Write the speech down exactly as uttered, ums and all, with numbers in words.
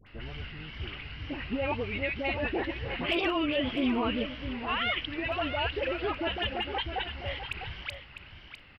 Я могу видеть, я умею.